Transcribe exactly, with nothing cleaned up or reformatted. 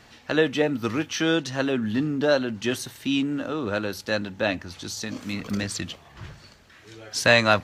Hello James Richard, hello Linda, hello Josephine. Oh, hello Standard Bank has just sent me a message saying I've